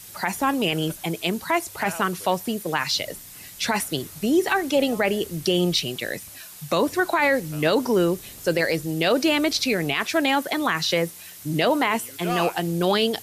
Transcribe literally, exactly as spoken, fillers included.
press-on manis, and Impress press-on falsies lashes. Trust me, these are getting ready game changers. Both require no glue, so there is no damage to your natural nails and lashes, no mess, and no annoying